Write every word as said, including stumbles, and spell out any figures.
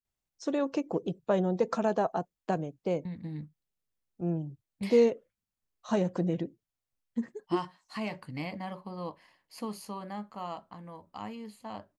それを結構いっぱい飲んで体温めて、うんうん。うん。で、早く寝る。あ、早くね。なるほど。そうそう。なんか、あの、ああいうさ、